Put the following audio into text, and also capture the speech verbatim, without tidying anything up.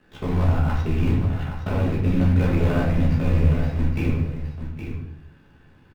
Coba seguir, sabe que tenía claridad en esa, en ese sentido.